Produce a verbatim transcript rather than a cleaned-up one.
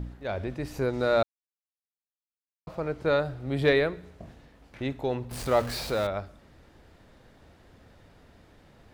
Ja, dit is een uh, van het uh, museum. Hier komt straks uh,